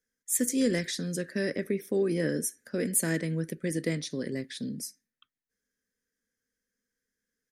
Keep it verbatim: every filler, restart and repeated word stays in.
City elections occur every four years, coinciding with the presidential elections.